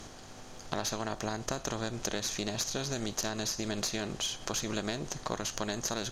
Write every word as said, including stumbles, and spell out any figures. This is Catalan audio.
A la segona planta trobem tres finestres de mitjanes dimensions, possiblement corresponents a les